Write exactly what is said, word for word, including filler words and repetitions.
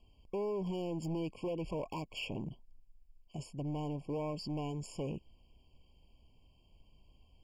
All hands make ready for action, as the man of war's men say.